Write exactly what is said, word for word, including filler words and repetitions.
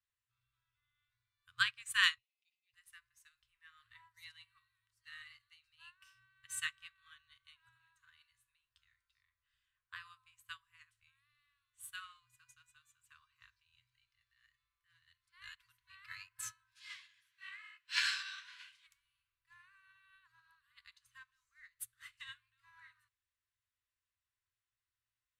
But like I said, before this episode came out, I really hope that they make a second one and Clementine is the main character. I would be so happy. So, so, so, so, so, so happy if they did that. That, that would be great. I just have no words. I have no words.